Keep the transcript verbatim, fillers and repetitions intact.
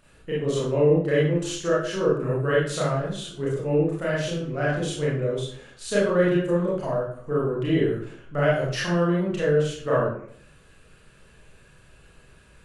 It was a low, gabled structure of no great size, with old-fashioned lattice windows separated from the park, where were deer, by a charming terraced garden.